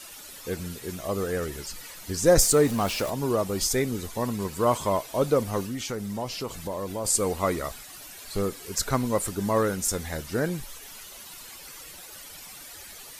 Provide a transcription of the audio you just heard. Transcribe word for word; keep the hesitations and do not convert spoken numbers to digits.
in, in other areas. Adam haya. So it's coming off a Gemara in Sanhedrin.